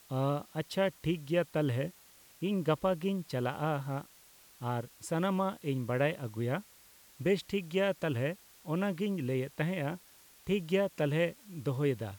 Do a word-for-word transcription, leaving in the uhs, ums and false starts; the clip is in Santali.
ᱚ, ᱟᱪᱪᱷᱟ ᱴᱷᱤᱠ ᱜᱮᱭᱟ ᱛᱟᱞᱦᱮ ᱤᱧ ᱜᱟᱯᱟ ᱜᱤᱧ ᱪᱟᱞᱟᱜᱼᱟ ᱦᱟᱸᱜ ᱟᱨ ᱥᱟᱱᱟᱢᱟᱜ ᱤᱧ ᱵᱟᱲᱟᱭ ᱟᱹᱜᱩᱭᱟ ᱾ ᱵᱮᱥ ᱴᱷᱤᱠ ᱜᱮᱭᱟ ᱛᱟᱞᱦᱮ ᱚᱱᱟ ᱜᱤᱧ ᱞᱟᱹᱭᱮᱫ ᱛᱟᱦᱮᱸᱜᱼᱟ ᱾ ᱴᱷᱤᱠ ᱜᱮᱭᱟ ᱛᱟᱞᱦᱮ ᱫᱚᱦᱚᱭᱮᱫᱟ ᱾